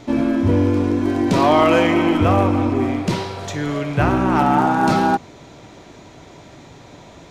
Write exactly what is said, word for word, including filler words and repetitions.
Darling, love me tonight.